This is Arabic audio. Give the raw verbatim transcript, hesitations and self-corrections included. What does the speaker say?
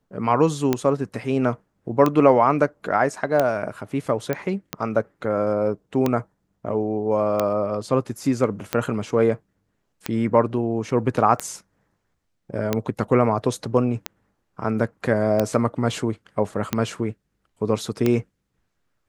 مع رز وسلطة الطحينة. وبرضو لو عندك عايز حاجة خفيفة وصحي، عندك آه، تونة، أو آه، سلطة سيزر بالفراخ المشوية. في برضو شوربة العدس، آه، ممكن تاكلها مع توست بني. عندك آه، سمك مشوي أو فراخ مشوي، خضار سوتيه.